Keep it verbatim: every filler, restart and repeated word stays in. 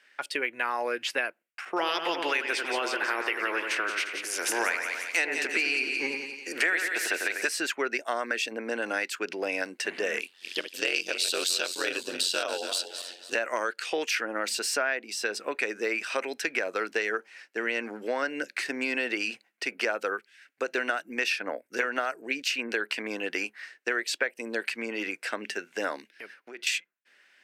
have to acknowledge that probably this wasn't how the early church existed. Right. And to be very specific, this is where the Amish and the Mennonites would land today. They have so separated themselves that our culture and our society says, okay, they huddle together. They're they're in one community together, but they're not missional. They're not reaching their community. They're expecting their community to come to them, yep. which